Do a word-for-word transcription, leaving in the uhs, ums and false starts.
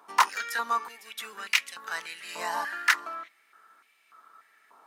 Yota magugu jua nitapalilia.